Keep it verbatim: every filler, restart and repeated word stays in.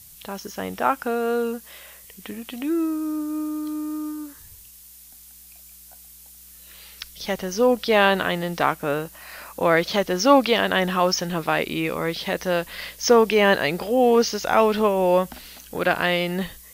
Das ist ein Dackel. Du, du, du, du. Ich hätte so gern einen Dackel. Oder ich hätte so gern ein Haus in Hawaii. Oder ich hätte so gern ein großes Auto. Oder ein